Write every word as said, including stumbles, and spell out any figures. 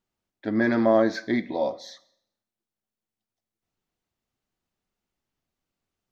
to minimize heat loss.